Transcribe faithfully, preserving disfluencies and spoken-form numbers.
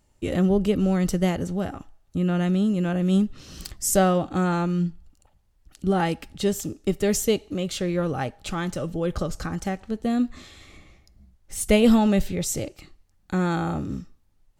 And we'll get more into that as well. You know what I mean? You know what I mean? So, um, like, just if they're sick, make sure you're like trying to avoid close contact with them. Stay home if you're sick. Um,